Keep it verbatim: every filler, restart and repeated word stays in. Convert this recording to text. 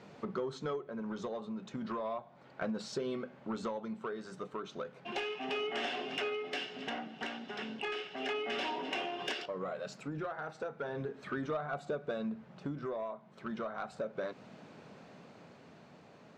a ghost note and then resolves into two draw, and the same resolving phrase as the first lick. Alright, that's three draw, half step bend, three draw, half step bend, two draw, three draw, half step bend.